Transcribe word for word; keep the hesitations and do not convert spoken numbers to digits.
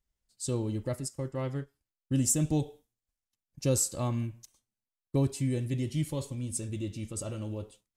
So your graphics card driver, really simple. Just um, go to NVIDIA GeForce. For me, it's NVIDIA GeForce. I don't know what